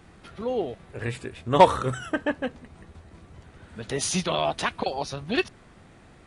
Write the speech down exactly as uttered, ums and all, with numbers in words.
Flo. Richtig, noch. Das sieht doch Taco aus, was willst du?